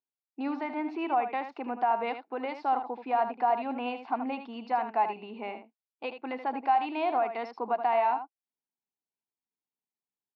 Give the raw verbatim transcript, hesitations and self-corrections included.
News agency Reuters के मुताबिक police और खुफिया अधिकारियों ने इस हमले की जानकारी दी है। एक पुलिस अधिकारी ने रॉयटर्स को बताया,